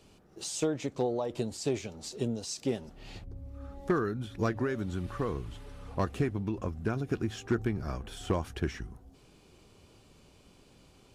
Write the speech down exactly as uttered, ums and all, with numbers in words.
surgical-like incisions in the skin. Birds, like ravens and crows, are capable of delicately stripping out soft tissue.